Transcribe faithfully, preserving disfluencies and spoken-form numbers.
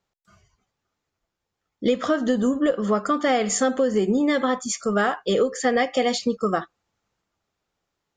L'épreuve de double voit quant à elle s'imposer Nina Bratskova et Oksana Kalashnikova.